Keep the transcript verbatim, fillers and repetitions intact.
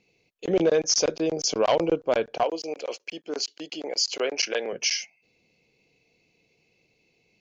Immenent setting surrounded by thousands of people speaking a strange language.